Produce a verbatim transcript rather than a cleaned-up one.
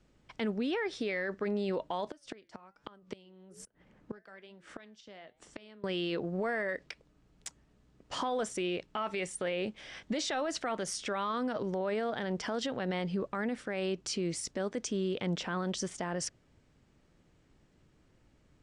And we are here bringing you all the straight talk on things regarding friendship, family, work, policy, obviously. This show is for all the strong, loyal, and intelligent women who aren't afraid to spill the tea and challenge the status quo.